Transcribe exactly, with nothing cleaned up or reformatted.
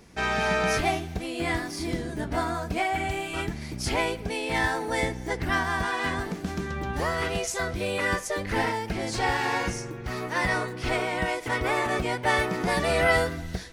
Take me out to the ball game. Take me out with the crowd. Buy me some peanuts and cracker jacks. I don't care if I never get back. Let me root